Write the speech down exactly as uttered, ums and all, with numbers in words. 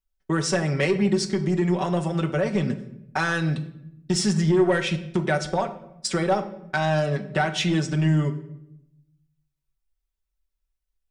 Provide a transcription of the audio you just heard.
were saying maybe this could be the new Anna van der Breggen. And this is the year where she took that spot straight up, and that she is the new